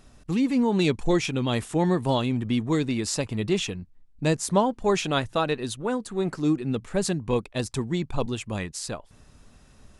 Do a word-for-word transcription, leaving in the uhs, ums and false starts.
leaving only a portion of my former volume to be worthy a second edition. That small portion I thought it as well to include in the present book as to republish by itself.